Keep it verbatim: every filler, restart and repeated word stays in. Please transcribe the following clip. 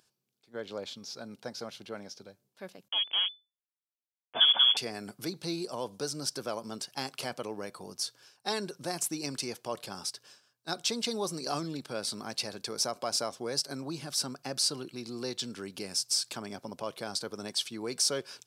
Congratulations, and thanks so much for joining us today. Perfect. Chan, V P of Business Development at Capitol Records. And that's the M T F podcast. Now, Ching Ching wasn't the only person I chatted to at South by Southwest, and we have some absolutely legendary guests coming up on the podcast over the next few weeks, so